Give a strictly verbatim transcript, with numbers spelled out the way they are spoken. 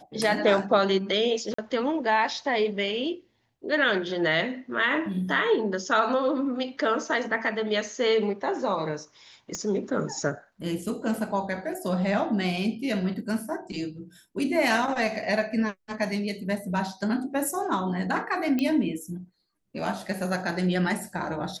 Já tem o Exato. polidense, já tem um gasto aí bem grande, né? Mas tá indo, só não me cansa isso da academia ser muitas horas. Isso me cansa. Isso cansa qualquer pessoa, realmente é muito cansativo. O ideal é- era que na academia tivesse bastante personal, né? Da academia mesmo. Eu acho que essas academias mais caras, eu acho